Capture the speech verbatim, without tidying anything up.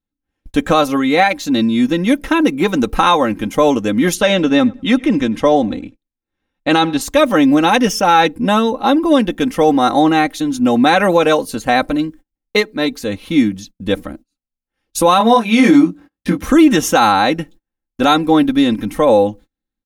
to cause a reaction in you, then you're kind of giving the power and control to them. You're saying to them, you can control me. And I'm discovering when I decide, no, I'm going to control my own actions no matter what else is happening, it makes a huge difference. So I want you to pre-decide that I'm going to be in control